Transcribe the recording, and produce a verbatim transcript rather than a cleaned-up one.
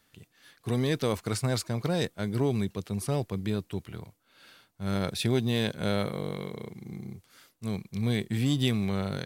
Кроме этого, в Красноярском крае огромный потенциал по биотопливу. Сегодня ну, мы видим